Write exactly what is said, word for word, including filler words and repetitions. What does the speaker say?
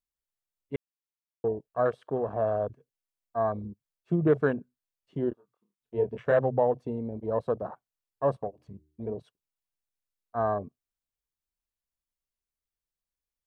Yeah, so our school had um, two different tiers. We had the travel ball team, and we also had the house ball team in middle school. Um,